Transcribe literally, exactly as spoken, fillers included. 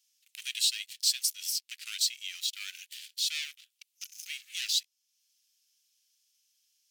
Well, they just say since this, the current C E O started. So, I mean, yes.